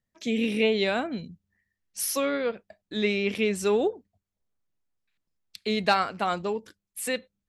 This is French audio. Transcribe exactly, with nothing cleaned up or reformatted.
qui rayonne sur les réseaux et dans, dans d'autres types